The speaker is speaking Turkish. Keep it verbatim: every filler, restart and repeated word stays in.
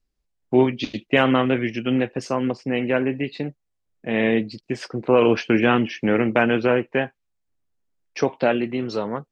Bu ciddi anlamda vücudun nefes almasını engellediği için e, ciddi sıkıntılar oluşturacağını düşünüyorum. Ben özellikle çok terlediğim zaman